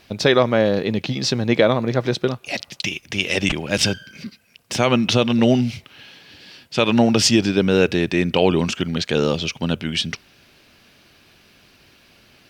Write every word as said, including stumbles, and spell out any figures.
Man taler om, at energien simpelthen ikke er der, når man ikke har flere spillere. Ja, det, det er det jo. Altså, så er, man, så er der nogen, så er der nogen, der siger det der med, at det, det er en dårlig undskyldning med skader, og så skulle man have bygget sin